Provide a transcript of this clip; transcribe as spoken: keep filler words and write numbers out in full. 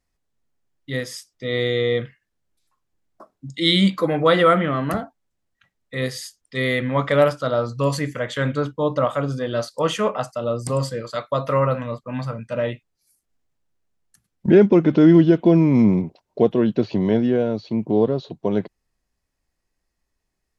Y este, y como voy a llevar a mi mamá, este, me voy a quedar hasta las doce y fracción. Entonces puedo trabajar desde las ocho hasta las doce, o sea, cuatro horas nos las podemos aventar ahí. Bien, porque te digo, ya con cuatro horitas y media, cinco horas, o ponle que